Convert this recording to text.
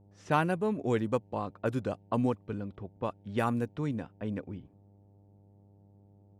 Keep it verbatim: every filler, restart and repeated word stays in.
ꯁꯥꯟꯅꯕꯝ ꯑꯣꯏꯔꯤꯕ ꯄꯥꯔꯛ ꯑꯗꯨꯗ ꯑꯃꯣꯠꯄ ꯂꯪꯊꯣꯛꯄ ꯌꯥꯝꯅ ꯇꯣꯏꯅ ꯑꯩꯅ ꯎꯏ꯫